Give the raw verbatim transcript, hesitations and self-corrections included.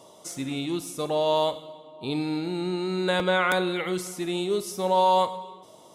العسر يسرا إن مع العسر يسرا